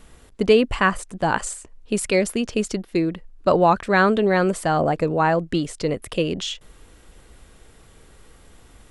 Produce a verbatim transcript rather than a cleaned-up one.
The day passed thus. He scarcely tasted food, but walked round and round the cell like a wild beast in its cage.